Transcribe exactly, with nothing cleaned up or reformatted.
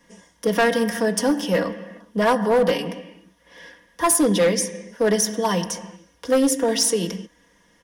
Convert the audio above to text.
Departing for Tokyo, now boarding. Passengers for this flight, please proceed.